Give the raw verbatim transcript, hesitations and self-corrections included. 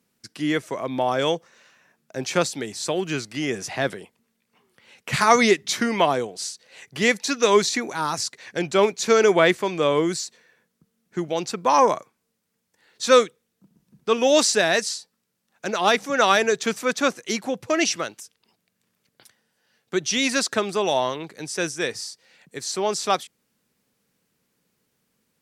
gear for a mile. And trust me, soldiers' gear is heavy. Carry it two miles. Give to those who ask, and don't turn away from those who want to borrow. So the law says an eye for an eye and a tooth for a tooth, equal punishment. But Jesus comes along and says this: if someone slaps